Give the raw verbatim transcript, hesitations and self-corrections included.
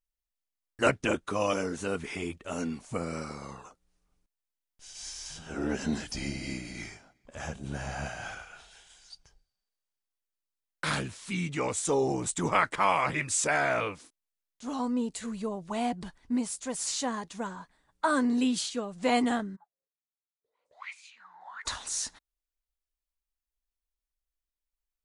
Let the coils of hate unfurl. Serenity at last. I'll feed your souls to Hakkar himself. Draw me to your web, Mistress Shadra. Unleash your venom. With you mortals.